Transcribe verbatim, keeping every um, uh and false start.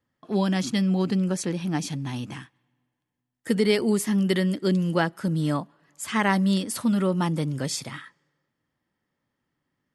원하시는 모든 것을 행하셨나이다. 그들의 우상들은 은과 금이요 사람이 손으로 만든 것이라.